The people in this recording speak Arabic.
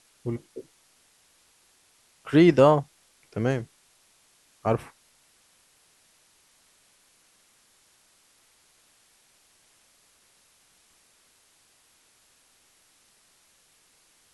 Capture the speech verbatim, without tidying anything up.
كريد، اه. تمام. عارفه.